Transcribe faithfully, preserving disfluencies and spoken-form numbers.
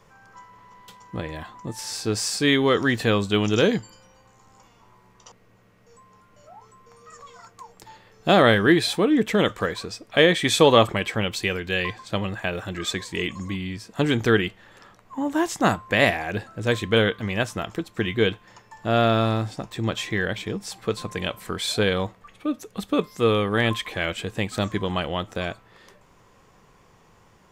But yeah, let's just see what retail's doing today. Alright, Reese, what are your turnip prices? I actually sold off my turnips the other day. Someone had one hundred sixty-eight B's, one hundred thirty. Well, that's not bad. That's actually better. I mean, that's not, it's pretty good. Uh, it's not too much here. Actually, let's put something up for sale. Let's put, let's put up the ranch couch. I think some people might want that.